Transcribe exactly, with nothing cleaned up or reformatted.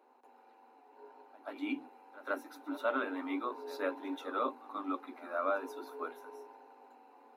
Allí, tras expulsar al enemigo, se atrincheró con lo que quedaba de sus fuerzas.